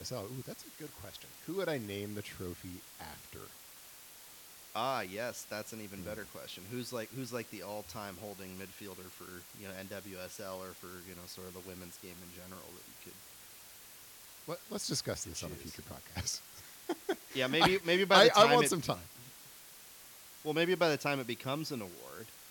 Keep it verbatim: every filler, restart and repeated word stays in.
So, ooh, that's a good question. Who would I name the trophy after? Ah, yes, that's an even better question. Who's like who's like the all-time holding midfielder for, you know, N W S L or for, you know, sort of the women's game in general that you could? Let, let's discuss this choose. on a future podcast. Yeah, maybe maybe by the I, time I want it, some time. Well, maybe by the time it becomes an award,